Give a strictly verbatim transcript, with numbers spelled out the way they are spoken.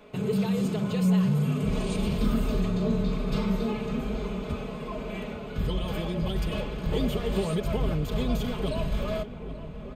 This guy has done just that. Philadelphia leading by ten. Inside for him, it's Barnes in Siakam.